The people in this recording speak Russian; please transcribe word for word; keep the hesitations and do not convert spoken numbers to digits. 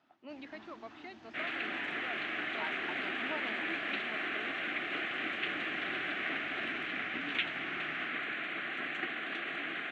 Ну, не хочу обобщать, но самое